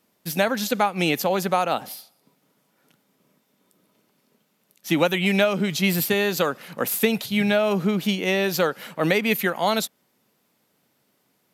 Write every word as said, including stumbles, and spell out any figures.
It's never just about me. It's always about us. See, whether you know who Jesus is or, or think you know who he is, or, or maybe if you're honest